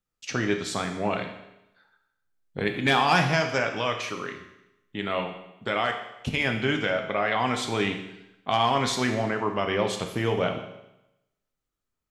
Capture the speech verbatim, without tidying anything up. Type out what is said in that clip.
treated the same way. Now I have that luxury, you know, that I can do that, but I honestly, I honestly want everybody else to feel that